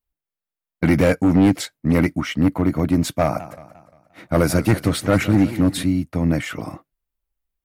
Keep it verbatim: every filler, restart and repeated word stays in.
Lidé uvnitř měli už několik hodin spát, ale za těchto strašlivých nocí to nešlo.